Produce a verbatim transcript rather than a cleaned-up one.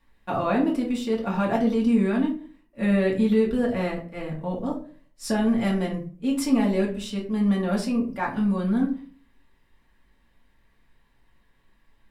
øje med det budget og holder det lidt i ørerne øh, i løbet af, af året, sådan at man, en ting er at lave et budget, men man også en gang om måneden